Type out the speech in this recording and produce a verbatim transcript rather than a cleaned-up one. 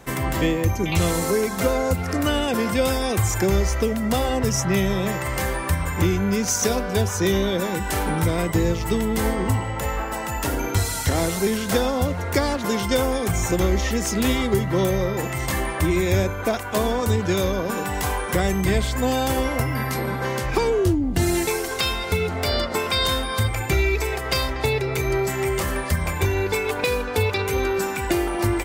Ведь Новый год к нам идет сквозь туман и снег и несет для всех надежду. Каждый ждет, каждый ждет свой счастливый год, и это он идет, конечно.